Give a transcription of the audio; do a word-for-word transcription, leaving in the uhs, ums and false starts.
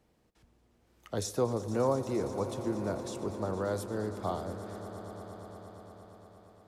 I still have no idea what to do next with my Raspberry Pi.